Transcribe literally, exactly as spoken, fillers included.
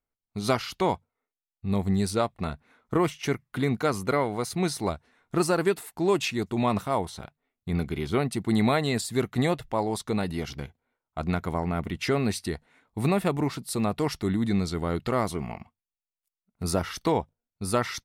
За что? Но внезапно росчерк клинка здравого смысла разорвет в клочья туман хаоса, и на горизонте понимания сверкнет полоска надежды. Однако волна обреченности вновь обрушится на то, что люди называют разумом. За что? За что?